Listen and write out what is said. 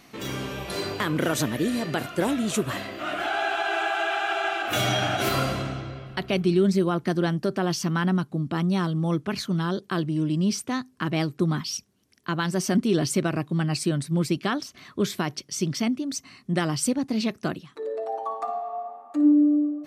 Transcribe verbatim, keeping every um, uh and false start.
Amb Rosa Maria Bertrol i Jubal. Aquest dilluns, igual que durant tota la setmana, m'acompanya al molt personal el violinista Abel Tomàs. Abans de sentir les seves recomanacions musicals, us faig cinc cèntims de la seva trajectòria.